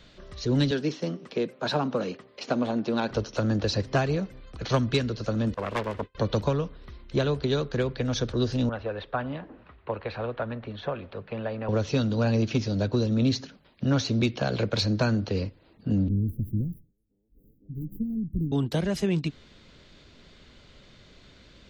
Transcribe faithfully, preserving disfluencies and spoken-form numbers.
Según ellos dicen, que pasaban por ahí. Estamos ante un acto totalmente sectario, rompiendo totalmente el protocolo, y algo que yo creo que no se produce en ninguna ciudad de España, porque es algo totalmente insólito, que en la inauguración de un gran edificio donde acude el ministro, no se invita al representante. Preguntarle hace veinte